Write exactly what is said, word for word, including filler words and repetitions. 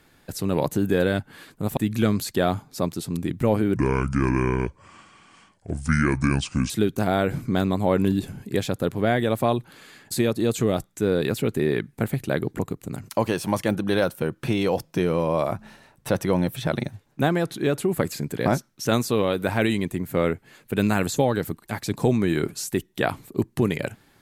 som det var tidigare. Den har fått i glömska samtidigt som det är bra huvudägare och vdn skulle sluta här, men man har en ny ersättare på väg i alla fall. Så jag, jag, tror att, jag tror att det är perfekt läge att plocka upp den här. Okej, okay, så man ska inte bli rädd för P åttio och trettio gånger försäljningen? Nej, men jag, jag tror faktiskt inte det. Nej. Sen så, det här är ju ingenting för, för den nervsvaga, för aktien kommer ju sticka upp och ner.